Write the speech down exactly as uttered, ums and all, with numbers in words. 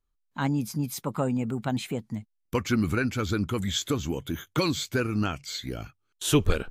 A nic, nic, spokojnie, był pan świetny. Po czym wręcza Zenkowi sto złotych. Konsternacja. Super.